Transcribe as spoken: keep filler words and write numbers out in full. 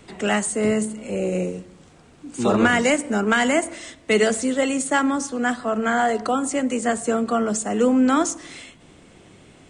Clases eh, formales, normales, pero sí realizamos una jornada de concientización con los alumnos